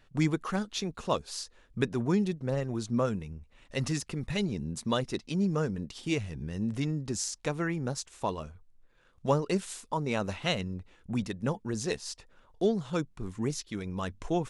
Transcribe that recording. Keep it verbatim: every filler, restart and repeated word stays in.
We were crouching close, but the wounded man was moaning, and his companions might at any moment hear him, and then discovery must follow. While if, on the other hand, we did not resist, all hope of rescuing my poor